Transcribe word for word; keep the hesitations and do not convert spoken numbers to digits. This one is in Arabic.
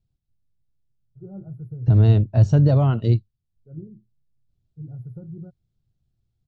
تمام. اساسات دي عباره عن ايه؟